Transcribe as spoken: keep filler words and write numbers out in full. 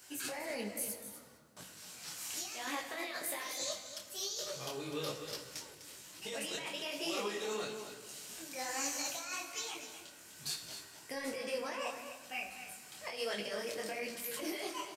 These birds. Y'all have fun outside. Oh, we will. Kids, what are you about to go do? What are we doing? Going to go beer. Going to do what? Birds. Oh, you want to go look at the birds?